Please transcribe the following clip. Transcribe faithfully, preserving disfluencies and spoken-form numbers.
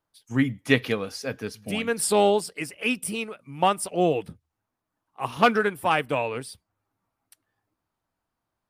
ridiculous at this point. Demon's Souls is eighteen months old. one hundred five dollars.